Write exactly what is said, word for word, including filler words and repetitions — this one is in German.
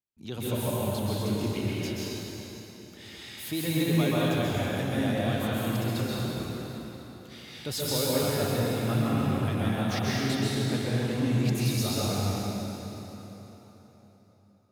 Ihre Verordnungspolitik gebet. Fehlende Gewalttätigkeit einer der Verpflichteten. Das Volk hat niemanden einer Abstimmungsmöglichkeit nichts zu sagen.